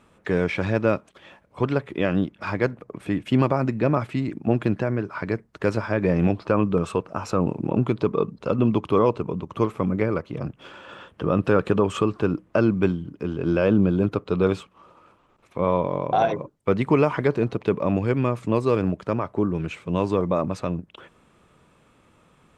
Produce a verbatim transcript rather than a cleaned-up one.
شهادة. خد لك يعني حاجات في فيما بعد الجامعة، في ممكن تعمل حاجات كذا حاجة، يعني ممكن تعمل دراسات أحسن، ممكن تبقى تقدم دكتوراه، تبقى دكتور في مجالك يعني، تبقى أنت كده وصلت لقلب ال- ال- العلم اللي أنت بتدرسه. ف... أيوة. فدي كلها حاجات أنت بتبقى مهمة في نظر المجتمع كله، مش في نظر بقى مثلا